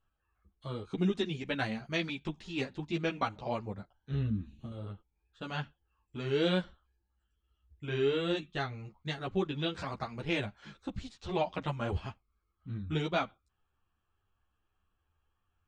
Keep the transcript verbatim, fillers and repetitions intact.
เออคือไม่รู้จะหนีไปไหนอ่ะไม่มีทุกที่อ่ะทุกที่แม่งบั่นทอนหมดอ่ะอืมเออใช่ไหมหรือหรืออย่างเนี่ยเราพูดถึงเรื่องข่าวต่างประเทศอ่ะคือพี่ทะเลาะกันทำไมวะหรือแบบ